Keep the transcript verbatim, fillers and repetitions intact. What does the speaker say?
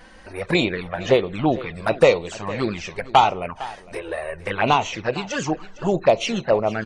riaprire il Vangelo di Luca e di Matteo, che sono gli unici che parlano del, della nascita di Gesù, Luca cita una